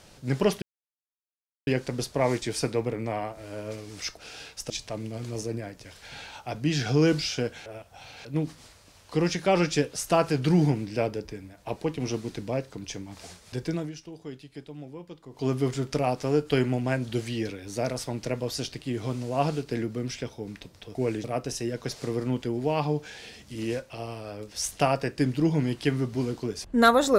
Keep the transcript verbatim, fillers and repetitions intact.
Не просто як тебе справи, чи все добре на, е, в школі, чи там на, на заняттях, а більш глибше, е, ну, коротше кажучи, стати другом для дитини, а потім вже бути батьком чи матером. Дитина відштовхує тільки в тому випадку, коли ви вже втратили той момент довіри. Зараз вам треба все ж таки його налагодити любим шляхом. Тобто, колі старатися якось привернути увагу і а, стати тим другом, яким ви були колись. На важливо